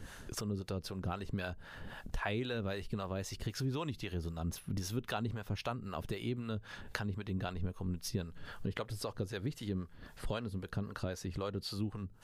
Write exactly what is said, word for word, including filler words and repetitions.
so eine Situation gar nicht mehr teile, weil ich genau weiß, ich kriege sowieso nicht die Resonanz. Das wird gar nicht mehr verstanden. Auf der Ebene kann ich mit denen gar nicht mehr kommunizieren. Und ich glaube, das ist auch ganz sehr wichtig im Freundes- und Bekanntenkreis, sich Leute zu suchen,